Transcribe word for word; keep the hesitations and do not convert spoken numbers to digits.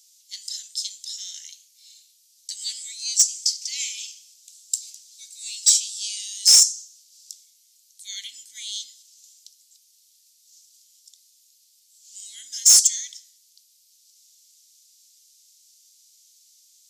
and pumpkin pie. The one we're using today, we're going to use garden green, more mustard,